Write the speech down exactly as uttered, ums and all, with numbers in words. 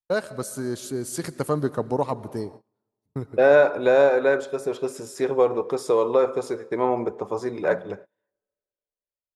فراخ بس الش السيخ أنت فاهم بيكبروه حبتين. لا لا لا مش قصة مش قصة السيخ برضه، قصة والله قصة اهتمامهم بالتفاصيل الأكلة.